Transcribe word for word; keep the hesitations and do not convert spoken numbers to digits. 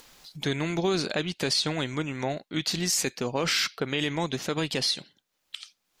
De nombreuses habitations et monuments utilisent cette roche comme élément de fabrication.